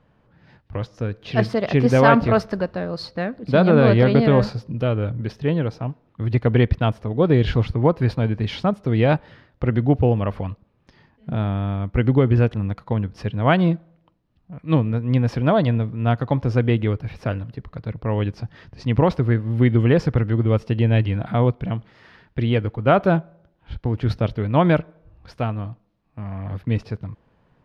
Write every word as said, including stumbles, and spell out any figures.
Просто через, а, sorry, чередовать а ты сам их... просто готовился, да? Да-да-да, я тренера? готовился, да-да, без тренера сам. В декабре две тысячи пятнадцатого года я решил, что вот весной две тысячи шестнадцатого я пробегу полумарафон. Uh, пробегу обязательно на каком-нибудь соревновании. Ну, на, не на соревновании, на, на каком-то забеге вот официальном, типа, который проводится. То есть не просто вы, выйду в лес и пробегу двадцать один один, а вот прям приеду куда-то, получу стартовый номер, встану uh, вместе там